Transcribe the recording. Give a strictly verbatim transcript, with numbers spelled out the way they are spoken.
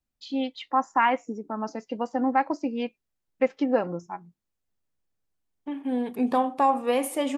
te, te passar essas informações que você não vai conseguir pesquisando, sabe? Uhum. Então, talvez seja